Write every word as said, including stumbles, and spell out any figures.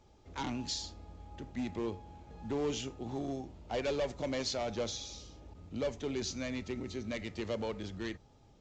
angst to people, those who either love commerce or just love to listen to anything which is negative about this great